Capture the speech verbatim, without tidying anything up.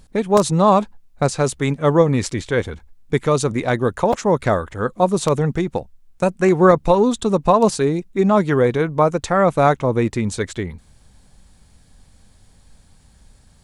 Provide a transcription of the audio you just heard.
It was not, as has been erroneously stated, because of the agricultural character of the Southern people that they were opposed to the policy inaugurated by the Tariff Act of eighteen sixteen.